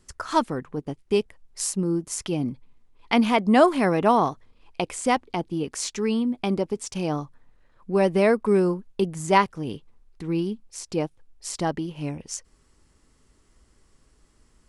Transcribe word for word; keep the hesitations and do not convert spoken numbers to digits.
covered with a thick, smooth skin, and had no hair at all except at the extreme end of its tail, where there grew exactly three stiff, stubby hairs.